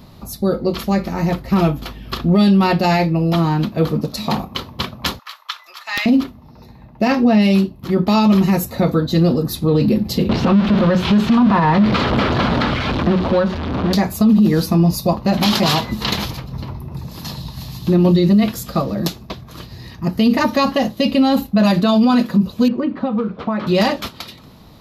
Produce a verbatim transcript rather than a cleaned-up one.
That's where it looks like I have kind of run my diagonal line over the top. Okay? That way, your bottom has coverage and it looks really good too. So I'm going to put the rest of this in my bag. And of course, I got some here, so I'm going to swap that back out. And then we'll do the next color. I think I've got that thick enough, but I don't want it completely covered quite yet.